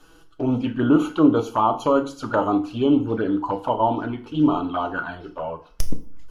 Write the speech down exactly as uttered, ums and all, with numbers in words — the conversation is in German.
Um die Belüftung des Fahrzeugs zu garantieren, wurde im Kofferraum eine Klimaanlage eingebaut.